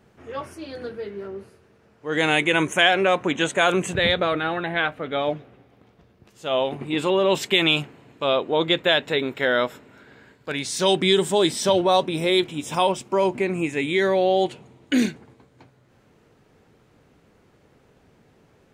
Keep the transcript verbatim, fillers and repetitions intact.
You'll see in the videos. We're gonna get him fattened up. We just got him today about an hour and a half ago. So he's a little skinny, but we'll get that taken care of. But he's so beautiful. He's so well behaved. He's housebroken. He's a year old.